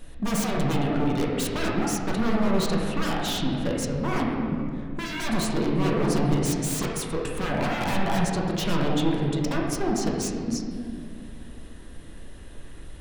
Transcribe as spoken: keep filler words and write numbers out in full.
There seemed to be no immediate response, but I noticed a flash in the face of one, who modestly rose in his six foot four and asked if the challenge included outside citizens.